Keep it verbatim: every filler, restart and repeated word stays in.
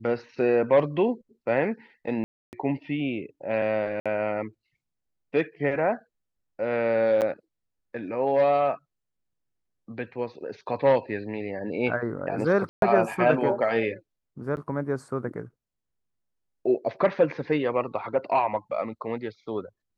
بس برضو فاهم ان يكون في آه، فكره، آه، اللي هو بتوص... اسقاطات يا زميلي، يعني ايه؟ ايوه، يعني زي اسقاطات الكوميديا على الحياه السودا كده. الواقعيه، زي الكوميديا السودا كده. وافكار فلسفيه برضه، حاجات اعمق بقى من الكوميديا السوداء.